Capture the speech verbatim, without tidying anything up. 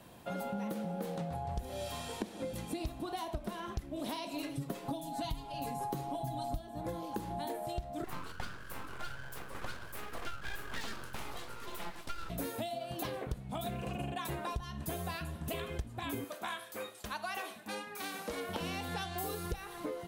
Se puder tocar um reggae com jazz, uma coisa mais assim. Agora